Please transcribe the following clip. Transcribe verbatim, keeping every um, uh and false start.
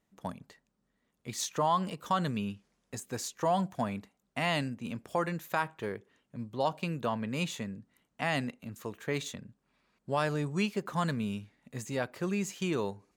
point. A strong economy is the strong point and the important factor in blocking domination and infiltration, while a weak economy is the Achilles heel